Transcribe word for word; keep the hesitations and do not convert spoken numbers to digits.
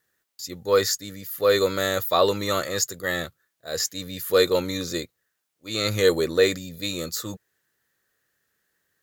It's your boy Stevie Fuego, man. Follow me on Instagram at Stevie Fuego Music. We in here with Lady V and two